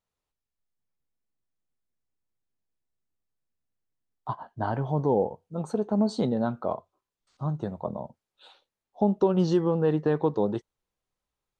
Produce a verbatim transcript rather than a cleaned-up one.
あ、なるほど。なんかそれ楽しいね、なんか、なんていうのかな、本当に自分のやりたいことをで